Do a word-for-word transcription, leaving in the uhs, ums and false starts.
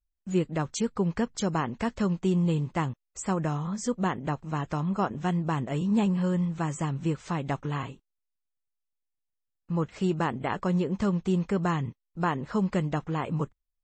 Việc đọc trước cung cấp cho bạn các thông tin nền tảng, sau đó giúp bạn đọc và tóm gọn văn bản ấy nhanh hơn và giảm việc phải đọc lại. Một khi bạn đã có những thông tin cơ bản, bạn không cần đọc lại một